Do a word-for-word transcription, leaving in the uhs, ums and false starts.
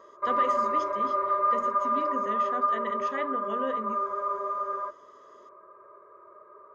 Dabei ist es wichtig, dass die Zivilgesellschaft eine entscheidende Rolle in